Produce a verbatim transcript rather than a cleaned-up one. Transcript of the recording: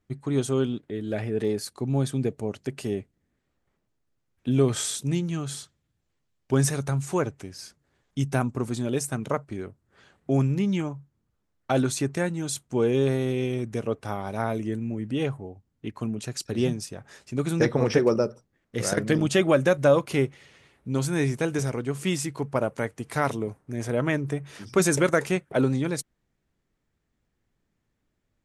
Muy curioso el, el ajedrez, cómo es un deporte que los niños pueden ser tan fuertes y tan profesionales tan rápido. Un niño a los siete años puede derrotar a alguien muy viejo y con mucha Sí, sí. experiencia. Siento que es un Sí, hay con mucha deporte que- igualdad, exacto, hay mucha realmente. igualdad, dado que no se necesita el desarrollo físico para practicarlo necesariamente. Sí, Pues sí. es verdad que a los niños les